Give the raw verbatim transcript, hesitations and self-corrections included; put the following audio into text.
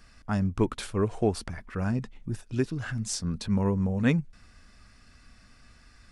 I am booked for a horseback ride with Little Handsome tomorrow morning.